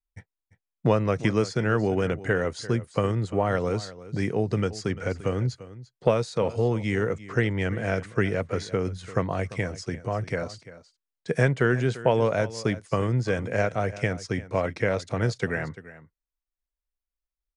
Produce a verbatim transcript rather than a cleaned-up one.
One lucky listener will win a pair of Sleep Phones Wireless, the ultimate sleep headphones, plus a whole year of premium ad-free episodes from I Can't Sleep Podcast. To enter, just follow at Sleep Phones and at I Can't Sleep Podcast on Instagram.